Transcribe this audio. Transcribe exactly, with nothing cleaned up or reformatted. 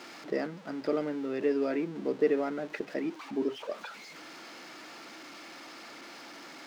antolamendu ereduari, botere banaketari buruzkoak.